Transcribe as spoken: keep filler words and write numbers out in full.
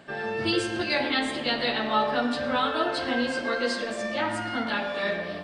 Please put your hands together and welcome Toronto Chinese Orchestra's guest conductor,